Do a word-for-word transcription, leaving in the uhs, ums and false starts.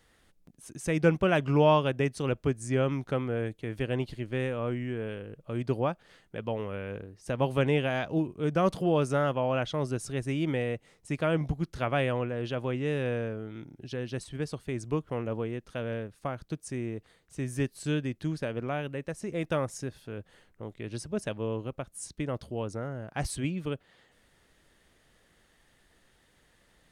ça lui donne pas la gloire d'être sur le podium comme euh, que Véronique Rivet a eu, euh, a eu droit. Mais bon, euh, ça va revenir à, au, dans trois ans, elle va avoir la chance de se réessayer, mais c'est quand même beaucoup de travail. On la, je la voyais, euh, je, je la suivais sur Facebook, on la voyait tra- faire toutes ses, ses études et tout. Ça avait l'air d'être assez intensif. Donc, je sais pas si elle va reparticiper dans trois ans. À suivre.